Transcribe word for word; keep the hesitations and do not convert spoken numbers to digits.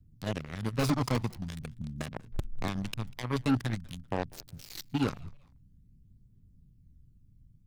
better, and it doesn't look like it's made it better, um, because everything kind of defaults to sphere.